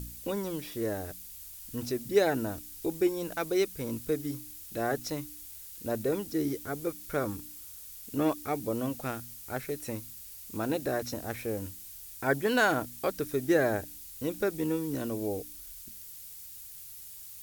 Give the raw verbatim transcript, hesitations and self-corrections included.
Wonyim hwea. Nche bia na obenyin abaye penpa bi daache na damje yi abepram no abono nkwa ahwete ma ne daache ahwere no. Adwena otofa bia nyimpa binum nya no wo